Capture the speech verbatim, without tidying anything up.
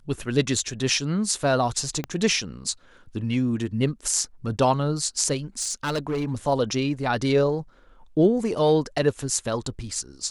With religious traditions fell artistic traditions, the nude nymphs, Madonnas, saints, allegory, mythology, the ideal. All the old edifice fell to pieces.